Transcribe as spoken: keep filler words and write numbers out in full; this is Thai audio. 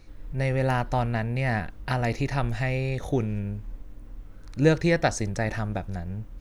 ในเวลาตอนนั้นเนี่ยอะไรที่ทำให้คุณเลือกที่จะตัดสินใจทำแบบนั้น